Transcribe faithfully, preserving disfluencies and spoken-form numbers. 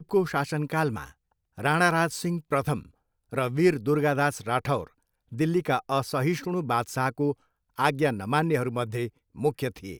को शासनकालमा राणाराज सिंह प्रथम र वीर दुर्गादास राठौर दिल्लीका असहिष्णु बादशाहको आज्ञा नमान्नेहरूमध्ये मुख्य थिए।